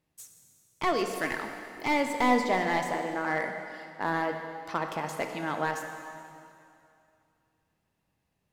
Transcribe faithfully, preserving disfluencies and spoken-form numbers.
At least for now. As as Jen and I said in our uh, podcast that came out last